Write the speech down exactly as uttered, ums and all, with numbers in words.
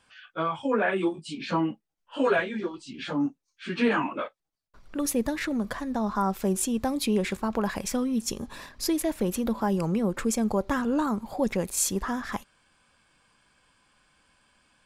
呃，后来有几声，后来又有几声，是这样的。Lucy， 当时我们看到哈，斐济当局也是发布了海啸预警，所以在斐济的话，有没有出现过大浪或者其他海？